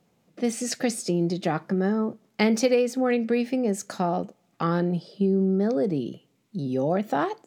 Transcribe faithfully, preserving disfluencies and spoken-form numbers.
This is Christine DiGiacomo, and today's morning briefing is called On Humility. Your thoughts?